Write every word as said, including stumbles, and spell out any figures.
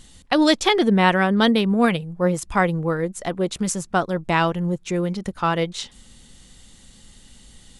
"I will attend to the matter on Monday morning," were his parting words, at which Missus Butler bowed and withdrew into the cottage.